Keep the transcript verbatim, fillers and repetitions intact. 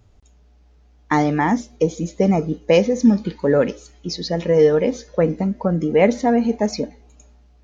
Además, existen allí peces multicolores y sus alrededores cuentan con diversa vegetación.